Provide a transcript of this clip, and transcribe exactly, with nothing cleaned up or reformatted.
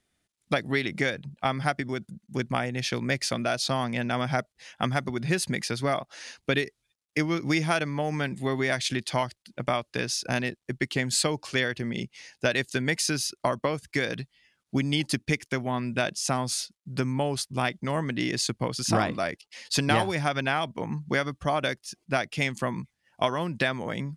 like really good. I'm happy with with my initial mix on that song, and I'm happy I'm happy with his mix as well. But it it w- we had a moment where we actually talked about this, and it, it became so clear to me that if the mixes are both good, we need to pick the one that sounds the most like Normandy is supposed to sound right. like. So now yeah. we have an album, we have a product that came from our own demoing,